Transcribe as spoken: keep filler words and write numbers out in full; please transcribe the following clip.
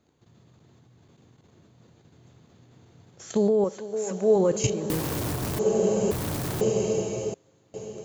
слот сволочи